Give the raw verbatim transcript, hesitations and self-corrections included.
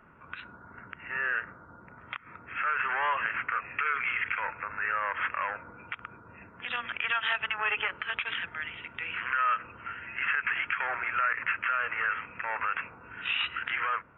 Yeah. So's the wife, but Boogie's cocked on the arsehole. You don't, you don't have any way to get in touch with him or anything, do you? No. He said that he'd call me later today and he hasn't bothered. Shit. He won't